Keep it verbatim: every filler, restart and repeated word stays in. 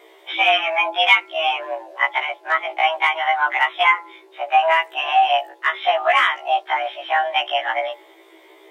Sí, es mentira que a través de más de treinta años de democracia se tenga que asegurar esta decisión de que los delitos